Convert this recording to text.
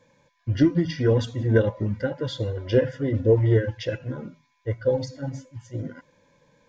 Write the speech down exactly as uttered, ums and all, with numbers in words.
Giudici ospiti della puntata sono Jeffrey Bowyer-Chapman e Constance Zimmer.